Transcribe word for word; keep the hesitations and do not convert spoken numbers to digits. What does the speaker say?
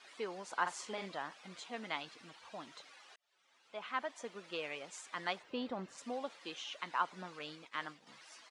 Fills are slender and terminate in a point. Their habits are gregarious and they feed on smaller fish and other marine animals.